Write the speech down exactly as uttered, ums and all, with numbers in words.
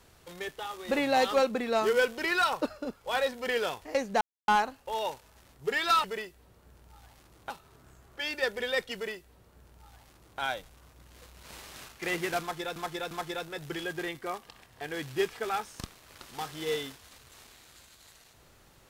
Brilla, ik wil Brilla. Je wil Brilla? Waar is Brilla? Hij is daar. Oh, Brilla, Bri. Pide, Brilleki, Bri. Ai. Krijg je dat, mag je dat, mag je dat, mag je dat met brillen drinken. En uit dit glas mag jij